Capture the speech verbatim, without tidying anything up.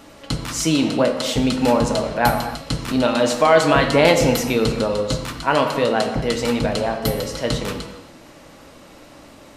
see what Shameik Moore is all about. You know, as far as my dancing skills goes, I don't feel like there's anybody out there that's touching me.